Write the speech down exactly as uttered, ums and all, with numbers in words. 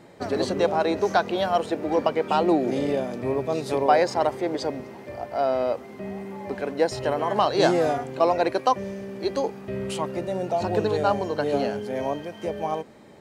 Jadi setiap hari itu kakinya harus dipukul pakai palu. Iya, dulu kan suruh... Supaya sarafnya bisa uh, bekerja secara normal, iya. iya. Kalau nggak diketok, itu sakitnya minta ampun. Sakitnya minta ampun tuh kakinya. Iya, saya mau tiap malam.